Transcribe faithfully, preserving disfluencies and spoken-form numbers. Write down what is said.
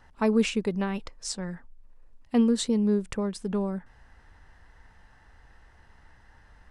I wish you good night, sir." And Lucien moved towards the door.